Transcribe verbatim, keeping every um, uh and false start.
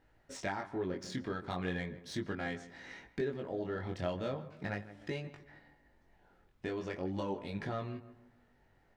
Staff were like super accommodating, super nice. Bit of an older hotel though, and I think there was like a low income